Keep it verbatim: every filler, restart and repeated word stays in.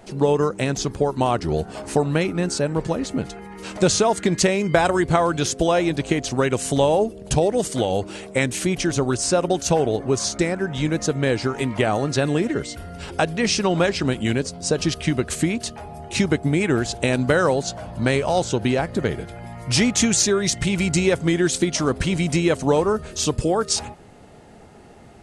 rotor and support module for maintenance and replacement. The self-contained battery-powered display indicates rate of flow, total flow, and features a resettable total with standard units of measure in gallons and liters. Additional measurement units such as cubic feet, cubic meters, and barrels may also be activated. G two Series P V D F meters feature a P V D F rotor, supports